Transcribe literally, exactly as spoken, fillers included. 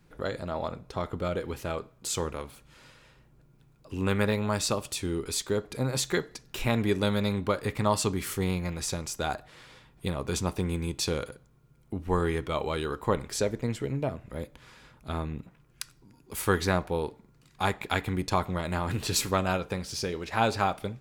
right? And I want to talk about it without sort of limiting myself to a script. And a script can be limiting, but it can also be freeing in the sense that, you know, there's nothing you need to worry about while you're recording because everything's written down, right? Um, for example, I, I can be talking right now and just run out of things to say, which has happened.